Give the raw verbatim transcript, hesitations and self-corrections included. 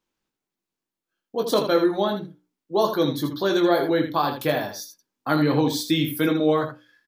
What's up, everyone? Welcome to Play the Right Way podcast. I'm your host, Steve Finnemore.